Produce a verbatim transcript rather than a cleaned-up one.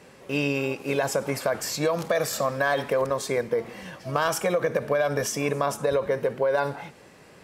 y, y la satisfacción personal que uno siente, más que lo que te puedan decir, más de lo que te puedan